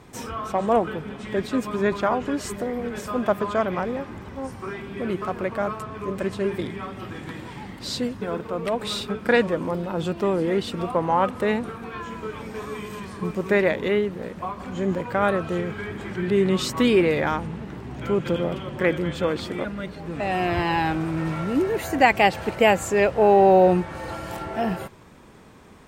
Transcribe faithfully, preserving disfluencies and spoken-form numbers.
sau mă rog, pe cincisprezece august, Sfânta Fecioară Maria a murit, a plecat dintre cei vii. Și ortodoxi credem în ajutorul ei și după moarte, în puterea ei de vindecare, de liniștire a tuturor credincioșilor. Um, nu știu dacă aș putea să o...